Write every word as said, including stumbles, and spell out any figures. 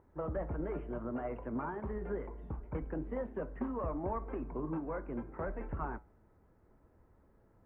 The definition of the mastermind is this. It consists of two or more people who work in perfect harmony.